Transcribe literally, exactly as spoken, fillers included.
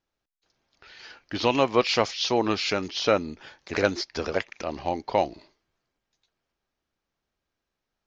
Die Sonderwirtschaftszone Shenzhen grenzt direkt an Hongkong.